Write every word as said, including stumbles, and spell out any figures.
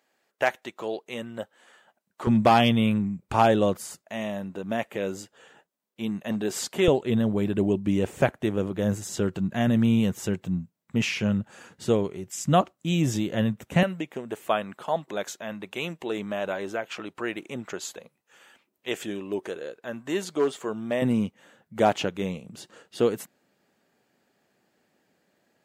tactical in combining pilots and the mechas in and the skill in a way that it will be effective against a certain enemy and certain mission. So it's not easy, and it can become defined complex, and the gameplay meta is actually pretty interesting if you look at it. And this goes for many gacha games. So it's